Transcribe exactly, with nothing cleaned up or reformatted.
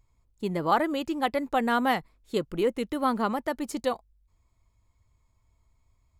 இந்த வாரம் meeting attend பண்ணாம எப்படியோ திட்டு வாங்காம தப்பிச்சிட்டோம்.